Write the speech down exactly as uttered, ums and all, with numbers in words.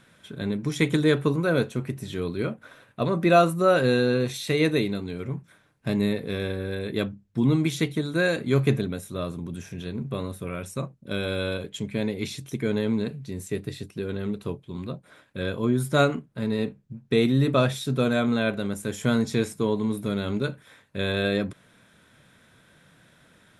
Hani bu şekilde yapıldığında evet çok itici oluyor. Ama biraz da e, şeye de inanıyorum. Hani e, ya bunun bir şekilde yok edilmesi lazım bu düşüncenin bana sorarsan. E, çünkü hani eşitlik önemli, cinsiyet eşitliği önemli toplumda. E, o yüzden hani belli başlı dönemlerde mesela şu an içerisinde olduğumuz dönemde e, ya